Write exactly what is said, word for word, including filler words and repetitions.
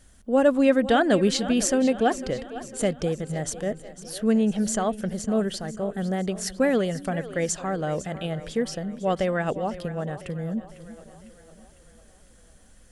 "What have we ever done that we should be so neglected?" said David Nesbitt, swinging himself from his motorcycle and landing squarely in front of Grace Harlow and Ann Pearson while they were out walking one afternoon.